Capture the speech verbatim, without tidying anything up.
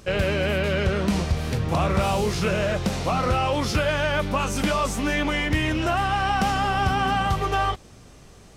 Пора уже, пора уже по звездным именам.